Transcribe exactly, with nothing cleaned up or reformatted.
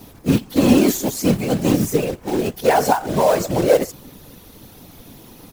E que isso sirva de exemplo e que as, nós, mulheres